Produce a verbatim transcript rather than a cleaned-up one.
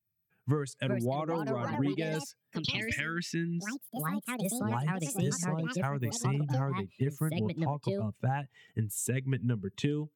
versus Eduardo, Eduardo Rodriguez. Comparisons. Comparisons. Likes, dislikes, how they sing, how they differ, how they different. We'll talk about that in segment number two.